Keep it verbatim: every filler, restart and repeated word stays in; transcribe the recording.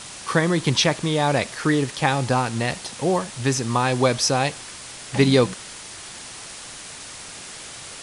Kramer, you can check me out at creative cow dot net or visit my website, video